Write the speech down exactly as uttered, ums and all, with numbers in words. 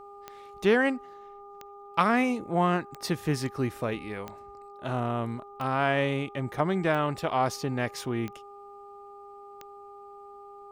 Darren, I want to physically fight you. Um, I am coming down to Austin next week.